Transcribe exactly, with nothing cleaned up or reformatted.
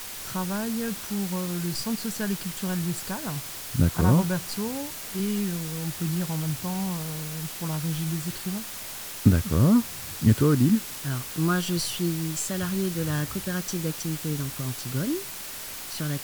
Je travaille pour euh, le Centre social et culturel d'Escales, à la D'accord. Roberto, et euh, on peut dire en même temps euh, pour la Régie des écrivains. D'accord. Et toi, Odile? Alors, moi, je suis salariée de la coopérative d'activité et d'emploi Antigone, sur laquelle